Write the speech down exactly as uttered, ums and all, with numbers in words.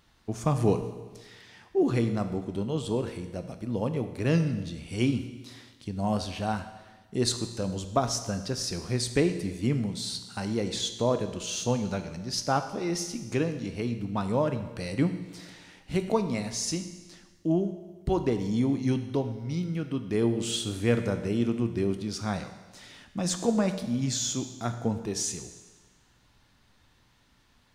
Por favor. O rei Nabucodonosor, rei da Babilônia, o grande rei, que nós já escutamos bastante a seu respeito e vimos aí a história do sonho da grande estátua, este grande rei do maior império reconhece o poderio e o domínio do Deus verdadeiro, do Deus de Israel. Mas como é que isso aconteceu?